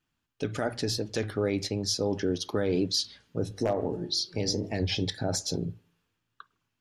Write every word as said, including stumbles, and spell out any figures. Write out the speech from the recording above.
The practice of decorating soldiers' graves with flowers is an ancient custom.